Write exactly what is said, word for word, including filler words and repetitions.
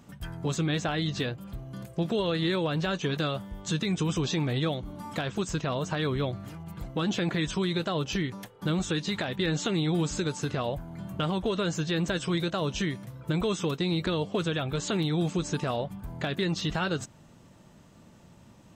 我是没啥意见，不过也有玩家觉得指定主属性没用，改副词条才有用。完全可以出一个道具，能随机改变剩遗物四个词条，然后过段时间再出一个道具，能够锁定一个或者两个剩遗物副词条，改变其他的。